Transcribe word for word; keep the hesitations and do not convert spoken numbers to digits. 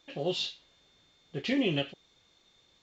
the tuning network